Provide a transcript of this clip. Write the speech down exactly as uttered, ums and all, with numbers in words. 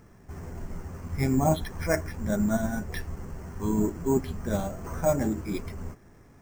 He must crack the nut, or would the kernel eat?